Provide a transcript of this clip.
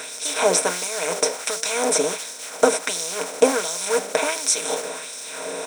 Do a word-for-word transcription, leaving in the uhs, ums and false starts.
he has the merit for Pansy of being in love with Pansy.